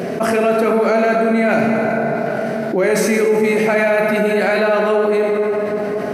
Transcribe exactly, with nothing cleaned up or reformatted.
آخرته على دنياه ويسير في حياته على ضوء